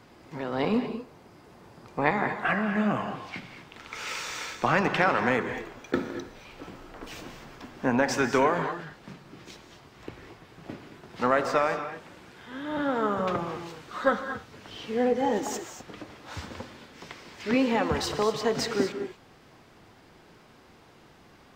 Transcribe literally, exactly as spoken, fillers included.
Really? Where? I don't know. Behind the counter, maybe. And next to the door? On the right side? Oh. Huh. Here it is. Three hammers, Phillips head screw.